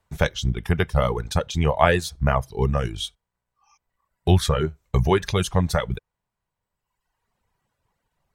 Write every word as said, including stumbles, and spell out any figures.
infection that could occur when touching your eyes, mouth, or nose. Also, avoid close contact with